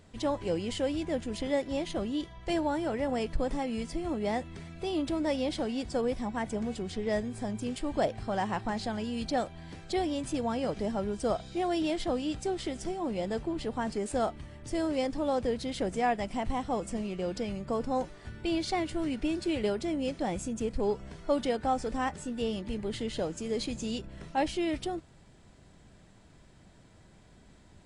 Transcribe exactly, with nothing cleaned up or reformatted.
其中有一说一的主持人严守一被网友认为脱胎于崔永元。电影中的严守一作为谈话节目主持人曾经出轨，后来还患上了抑郁症，这引起网友对号入座，认为严守一就是崔永元的故事化角色。崔永元透露，得知手机二的开拍后，曾与刘震云沟通，并晒出与编剧刘震云短信截图，后者告诉他，新电影并不是手机的续集，而是正